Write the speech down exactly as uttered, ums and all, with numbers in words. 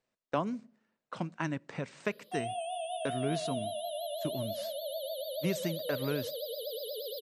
dann kommt eine perfekte Erlösung zu uns. Wir sind erlöst.